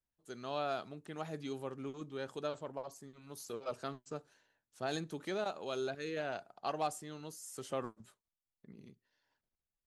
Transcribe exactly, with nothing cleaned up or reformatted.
ان هو ممكن واحد يوفرلود وياخدها في اربع سنين ونص ولا الخمسه. فهل انتوا كده ولا هي اربع سنين ونص شرب يعني؟